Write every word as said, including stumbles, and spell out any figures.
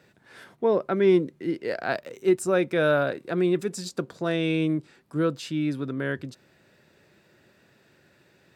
Well, I mean, i- I- it's like, uh, I mean, if it's just a plain grilled cheese with American